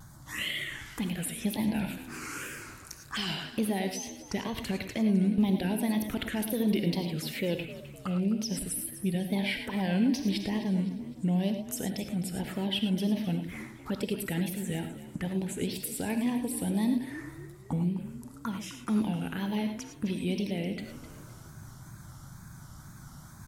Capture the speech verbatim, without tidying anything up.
Danke, dass ich hier sein darf. Ah, ihr seid der Auftakt in mein Dasein als Podcasterin, die Interviews führt. Und es ist wieder sehr spannend, mich darin neu zu entdecken und zu erforschen, im Sinne von, heute geht es gar nicht so sehr darum, was ich zu sagen habe, sondern um euch, um eure Arbeit, wie ihr die Welt